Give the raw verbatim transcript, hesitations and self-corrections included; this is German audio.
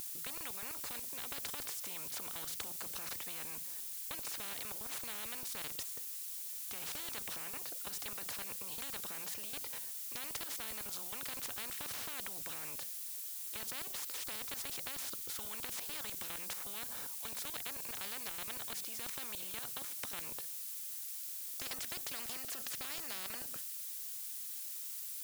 Bindungen konnten aber trotzdem zum Ausdruck gebracht werden, und zwar im Rufnamen selbst. Der Hildebrand aus dem bekannten Hildebrandslied nannte seinen Sohn ganz einfach Fadubrand. Er selbst stellte sich als Sohn des Heribrand vor und so enden alle Namen aus dieser Familie auf Brand. Die Entwicklung hin zu zwei Namen